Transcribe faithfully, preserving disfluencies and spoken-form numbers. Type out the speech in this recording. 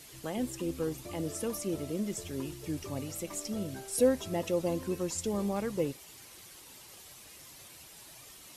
landscapers, and associated industry through twenty sixteen. Search Metro Vancouver Stormwater Base.